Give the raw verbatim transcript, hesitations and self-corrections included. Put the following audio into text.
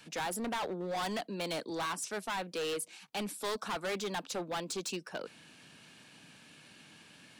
dries in about one minute, lasts for five days, and full coverage in up to one to two coats.